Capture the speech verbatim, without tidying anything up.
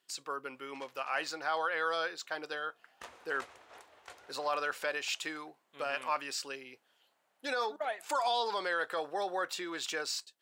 suburban boom of the Eisenhower era is kind of their, their, is a lot of their fetish too. But mm-hmm. obviously, you know, right. for all of America, World War Two is just